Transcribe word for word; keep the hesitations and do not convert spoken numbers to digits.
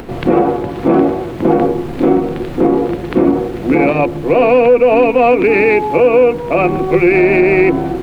We are proud of our little country.